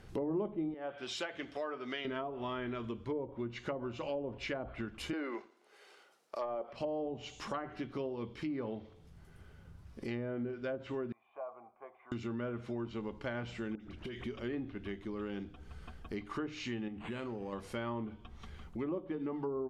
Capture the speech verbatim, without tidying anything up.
But we're looking at the second part of the main outline of the book, which covers all of chapter two, uh, Paul's practical appeal. And that's where the seven pictures or metaphors of a pastor in particular, in particular, and a Christian in general are found. We looked at number